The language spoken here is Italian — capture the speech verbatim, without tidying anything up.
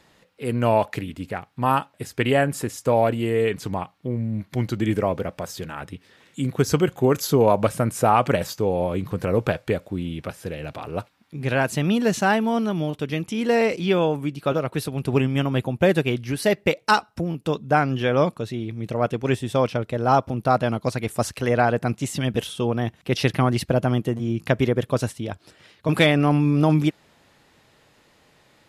e no critica, ma esperienze, storie, insomma un punto di ritrovo per appassionati. In questo percorso abbastanza presto incontrerò Peppe, a cui passerei la palla. Grazie mille Simon, molto gentile. Io vi dico allora a questo punto pure il mio nome completo, che è Giuseppe A. D'Angelo, così mi trovate pure sui social, che la puntata è una cosa che fa sclerare tantissime persone che cercano disperatamente di capire per cosa stia. Comunque non, non vi